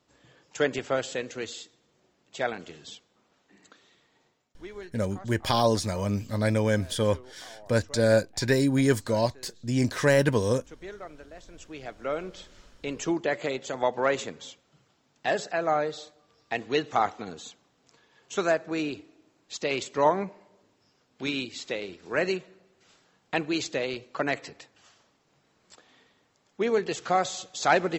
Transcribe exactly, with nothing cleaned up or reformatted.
twenty-first century challenges. You know, we're pals now, and, and I know him, so, but uh, today we have got the incredible... To build on the lessons we have learned in two decades of operations, as allies and with partners, so that we stay strong, we stay ready, and we stay connected. We will discuss cyber